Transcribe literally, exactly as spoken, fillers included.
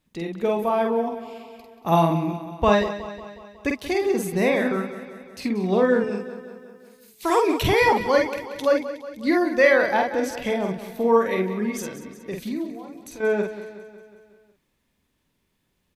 did go viral. Um, but the kid is there to learn from camp. Like, like you're there at this camp for a reason. If you want to